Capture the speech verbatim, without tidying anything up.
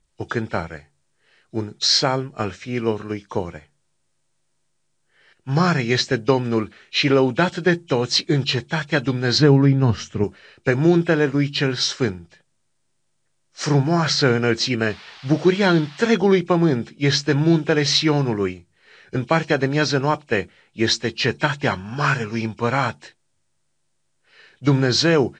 o cântare, un psalm al fiilor lui Core. Mare este Domnul și lăudat de toți în cetatea Dumnezeului nostru, pe muntele lui cel sfânt. Frumoasă înălțime, bucuria întregului pământ este muntele Sionului. În partea de miază noapte este cetatea marelui împărat. Dumnezeu